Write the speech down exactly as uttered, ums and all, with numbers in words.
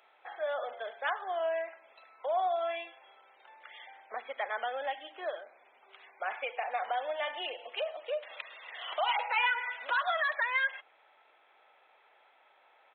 Untuk sahur. Oi. Masih tak nak bangun lagi ke? Masih tak nak bangun lagi? Okey, okey. Oi sayang, bangunlah sayang.